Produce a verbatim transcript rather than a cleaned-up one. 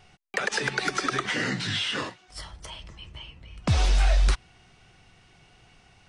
I take you to the candy shop. So take me, baby.